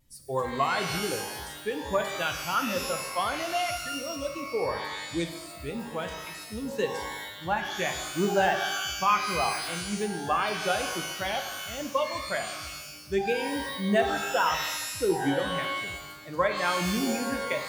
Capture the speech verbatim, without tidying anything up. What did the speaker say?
or live dealer, Spin Quest dot com has the fun and action you're looking for with Spin Quest exclusives, blackjack, roulette, baccarat, and even live dice with craps and bubble craps. The game never stops, so you don't have to. And right now, new users get